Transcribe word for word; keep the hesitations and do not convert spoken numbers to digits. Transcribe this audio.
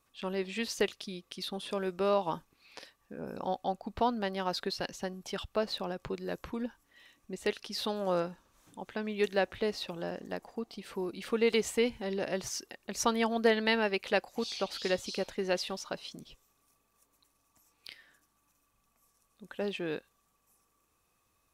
J'enlève juste celles qui, qui sont sur le bord euh, en, en coupant de manière à ce que ça, ça ne tire pas sur la peau de la poule. Mais celles qui sont euh, en plein milieu de la plaie sur la, la croûte, il faut, il faut les laisser. Elles, elles, elles s'en iront d'elles-mêmes avec la croûte lorsque la cicatrisation sera finie. Donc là, je,